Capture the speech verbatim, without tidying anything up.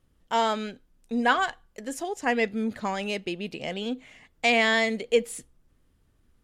Um, not this whole time I've been calling it Baby Danny, and it's